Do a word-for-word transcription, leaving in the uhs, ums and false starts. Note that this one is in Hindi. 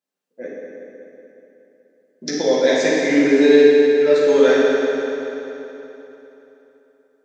राइट। देखो अब ऐसे फील्ड विजिट का स्टोर है।